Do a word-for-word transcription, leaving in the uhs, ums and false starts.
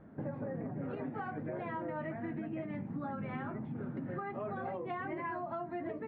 You folks now notice we begin and slow down. We're slowing down to go over the